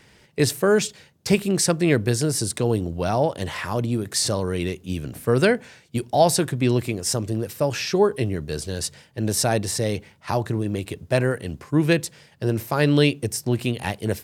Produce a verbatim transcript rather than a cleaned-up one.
is first, taking something your business is going well and how do you accelerate it even further. You also could be looking at something that fell short in your business and decide to say, how can we make it better, improve it? And then finally, it's looking at inefficiency.